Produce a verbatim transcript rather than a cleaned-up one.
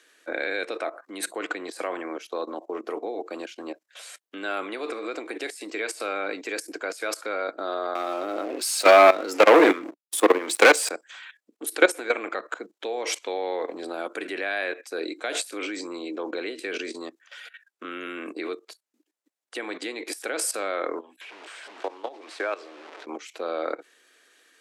Это так, нисколько не сравниваю, что одно хуже другого, конечно, нет. Мне вот в этом контексте интересна, интересна такая связка э, со здоровьем, с уровнем стресса. Ну, стресс, наверное, как то, что, не знаю, определяет и качество жизни, и долголетие жизни. И вот тема денег и стресса во многом связана, потому что